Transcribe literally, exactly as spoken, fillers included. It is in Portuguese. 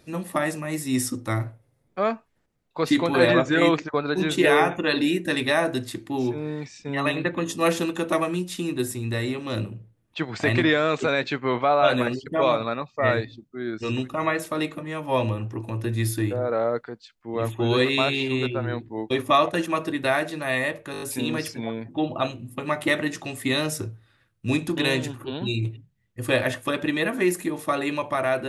não faz mais isso, tá? Hã? Se Tipo, ela contradizeu, fez se o contradizeu. teatro ali, tá ligado? Tipo, Sim, e ela sim. ainda continua achando que eu tava mentindo, assim. Daí, eu, mano. Tipo, ser Aí, não- criança, né? Tipo, vai lá, mano, eu mas tipo, nunca ó, mais. mas não É, faz, tipo eu isso. nunca mais falei com a minha avó, mano, por conta disso aí. Caraca, tipo, é E uma coisa que machuca também um foi. pouco. Foi falta de maturidade na época, assim, Sim, mas, tipo, sim. ficou- a- foi uma quebra de confiança muito grande, Uhum. porque foi, acho que foi a primeira vez que eu falei uma parada.